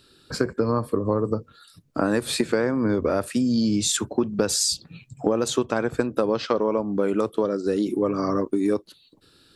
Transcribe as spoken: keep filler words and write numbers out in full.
عكسك تمام في الحوار ده. انا نفسي فاهم يبقى في سكوت بس، ولا صوت، عارف انت، بشر ولا موبايلات ولا زعيق ولا عربيات.